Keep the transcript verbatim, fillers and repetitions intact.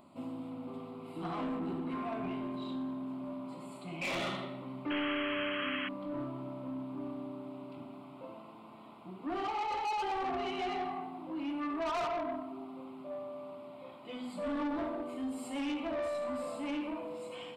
Found the courage to stay. Where will we run? There's no one to save us, to save us.